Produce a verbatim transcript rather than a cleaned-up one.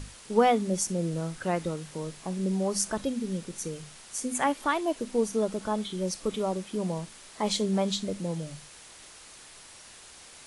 "Well, Miss Milner," cried Dorriforth, and the most cutting thing he could say, "since I find my proposal of the country has put you out of humour, I shall mention it no more."